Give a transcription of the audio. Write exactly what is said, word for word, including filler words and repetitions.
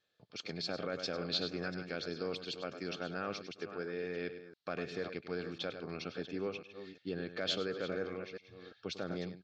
pues que en esa racha o en esas dinámicas de dos, tres partidos ganados, pues te puede parecer que puedes luchar por unos objetivos y en el caso de perderlos, pues también